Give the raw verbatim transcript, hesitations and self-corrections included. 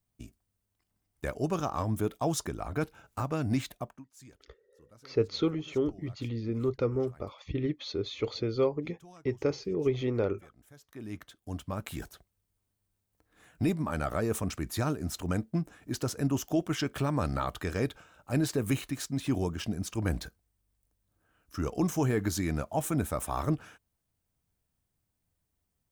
Der obere Arm wird ausgelagert, aber nicht abduziert. Cette solution, utilisée notamment par Philips sur ses orgues, est assez originale. Festgelegt und markiert. Neben einer Reihe von Spezialinstrumenten ist das endoskopische Klammernahtgerät eines der wichtigsten chirurgischen Instrumente. Für unvorhergesehene offene Verfahren